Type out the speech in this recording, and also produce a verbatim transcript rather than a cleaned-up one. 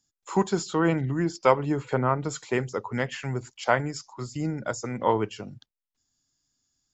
Food historian Luis W. Fernandez claims a connection with Chinese cuisine as an origin.